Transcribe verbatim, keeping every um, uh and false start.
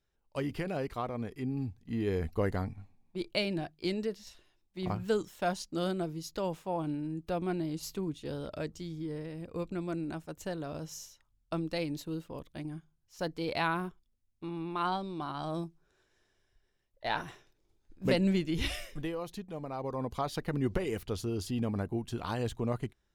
Og I kender ikke retterne, inden I øh, går i gang? Vi aner intet. Vi Nej. ved først noget, når vi står foran dommerne i studiet, og de øh, åbner munden og fortæller os om dagens udfordringer. Så det er meget, meget ja, men, vanvittigt. Men det er også tit, når man arbejder under pres, så kan man jo bagefter sidde og sige, når man har god tid, ej, jeg skulle nok ikke